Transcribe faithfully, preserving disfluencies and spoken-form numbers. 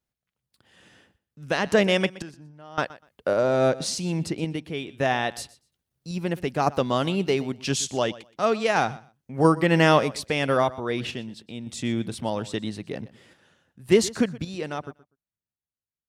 That dynamic does not uh, seem to indicate that even if they got the money, they would just like, oh yeah, we're going to now expand our operations into the smaller cities again. This could be an opportunity